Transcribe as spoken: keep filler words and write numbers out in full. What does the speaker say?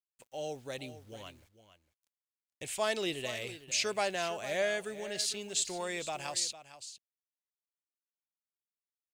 already, already won. won. And finally today, finally today I'm sure by now sure by everyone now, has seen the story about how